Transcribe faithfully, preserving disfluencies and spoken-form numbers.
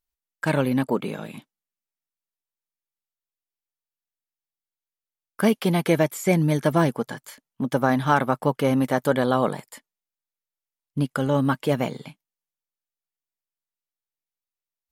Karoliina Kudioi. Kaikki näkevät sen, miltä vaikutat, mutta vain harva kokee, mitä todella olet. Niccolò Machiavelli.